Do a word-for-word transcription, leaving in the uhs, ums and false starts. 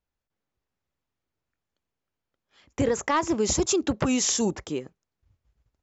ты рассказываешь очень тупые шутки